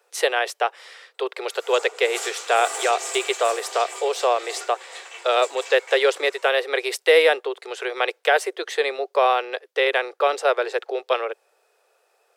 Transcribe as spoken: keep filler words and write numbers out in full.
itsenäistä tutkimusta, tuotekehitystä ja digitaalista osaamista. Ö, mutta että jos mietitään esimerkiksi teidän tutkimusryhmän, niin käsitykseni mukaan teidän kansainväliset kumppanuudet